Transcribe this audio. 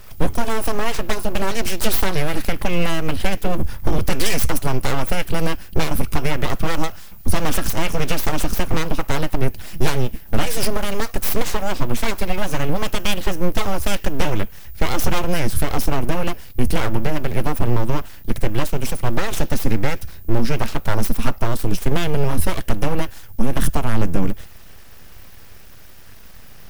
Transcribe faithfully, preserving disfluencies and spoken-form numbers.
وكل ثم شباب بن علي بجدير صالح، ولكن كل من حياته هو تدليس اصلا تاع وثائق لنا نعرف القضيه باطوارها، وثم شخص اخر يجلس على شخصيات ما عنده حتى علاقه بها. يعني رئيس الجمهوريه الماضي تسمح روحه باش يعطي للوزراء اللي هما تابعين الحزب نتاعو وثائق الدوله في اسرار ناس وفي اسرار دوله يتلاعبوا بها، بالاضافه للموضوع الكتاب الاسود وشفنا برشا تسريبات موجوده حتى على صفحات التواصل الاجتماعي من وثائق الدوله، وهذا خطر على الدوله.